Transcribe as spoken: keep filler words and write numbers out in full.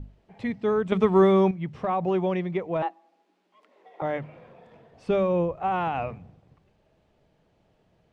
two-thirds of the room. You probably won't even get wet. All right. So uh,